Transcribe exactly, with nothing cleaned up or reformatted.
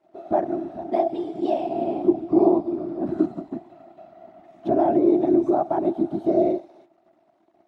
Baru tapi ya ugo. Celali nunggu apane iki dhisik.